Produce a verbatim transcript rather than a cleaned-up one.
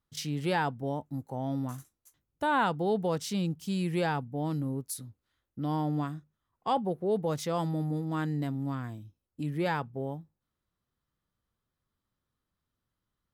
ụbọchị iri abụọ nke ọnwa. Taa bụ ụbọchị nke iri abụọ na otu n'ọnwa. Ọ bụkwa ụbọchị ọmụmụ nwanne m nwaanyị. iri abụọ